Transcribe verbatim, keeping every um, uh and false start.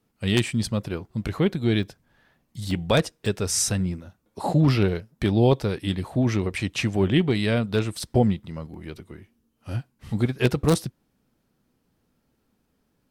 А я еще не смотрел. Он приходит и говорит, ебать, это ссанина. Хуже пилота или хуже вообще чего-либо я даже вспомнить не могу. Я такой, а? Он говорит, это просто